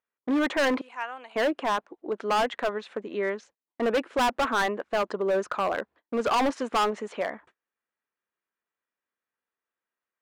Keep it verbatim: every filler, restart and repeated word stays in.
When he returned, he had on a hairy cap with large covers for the ears, and a big flap behind that fell to below his collar, and was almost as long as his hair.